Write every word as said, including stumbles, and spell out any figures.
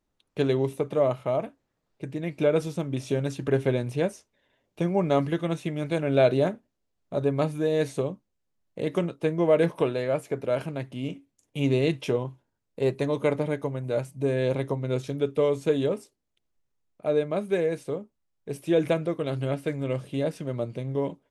que le gusta trabajar, que tiene claras sus ambiciones y preferencias. Tengo un amplio conocimiento en el área. Además de eso, he cono- tengo varios colegas que trabajan aquí y de hecho eh, tengo cartas recomendas- de recomendación de todos ellos. Además de eso, estoy al tanto con las nuevas tecnologías y me mantengo